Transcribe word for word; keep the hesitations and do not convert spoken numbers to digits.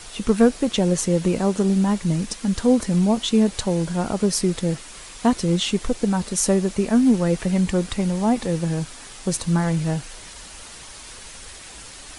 She provoked the jealousy of the elderly magnate, and told him what she had told her other suitor. That is, she put the matter so that the only way for him to obtain a right over her was to marry her.